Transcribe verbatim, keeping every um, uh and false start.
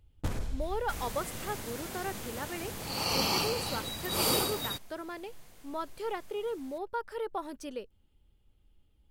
ମୋର ଅବସ୍ଥା ଗୁରୁତର ଥିଲାବେଳେ ଯେତେବେଳେ ସ୍ୱାସ୍ଥ୍ୟକେନ୍ଦ୍ରରୁ ଡାକ୍ତରମାନେ ମଧ୍ୟରାତ୍ରିରେ ମୋ ପାଖରେ ପହଞ୍ଚିଲେ